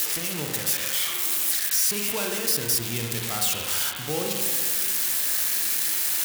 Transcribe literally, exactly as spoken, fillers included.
tengo que hacer. Sé cuál es el siguiente paso. Voy